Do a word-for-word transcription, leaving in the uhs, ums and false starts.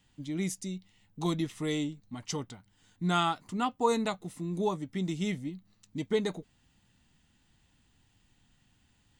Injilisti Godfrey Machota. Na tunapoenda kufungua vipindi hivi, nipende ku